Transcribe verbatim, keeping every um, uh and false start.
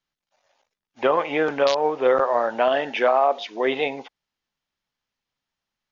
Don't you know there are nine jobs waiting